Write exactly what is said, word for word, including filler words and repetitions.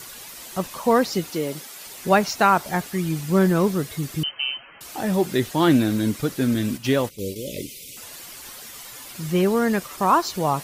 Of course it did. Why stop after you've run over two people? I hope they find them and put them in jail for life. They were in a crosswalk.